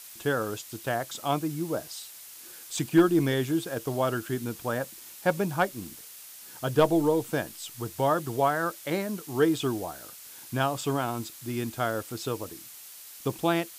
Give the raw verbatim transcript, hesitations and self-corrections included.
terrorist attacks on the U S Security measures at the water treatment plant have been heightened. A double-row fence with barbed wire and razor wire now surrounds the entire facility. The plant